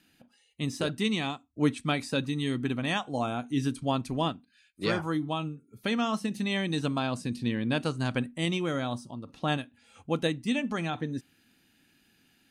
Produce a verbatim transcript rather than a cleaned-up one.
In Sardinia, which makes Sardinia a bit of an outlier, is it's one-to-one. For yeah. every one female centenarian, there's a male centenarian. That doesn't happen anywhere else on the planet. What they didn't bring up in this